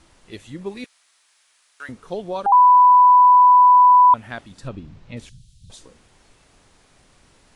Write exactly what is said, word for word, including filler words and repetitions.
If you believe, drink cold water. Unhappy Tubby answered.